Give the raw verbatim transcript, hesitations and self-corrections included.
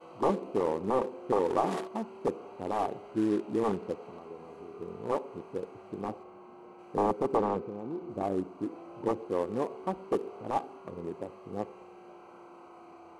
ご章の今日ははち節からじゅうよん節までの部分を見ていきます。ペテロの手紙第一ご章のはち節からお読みいたします。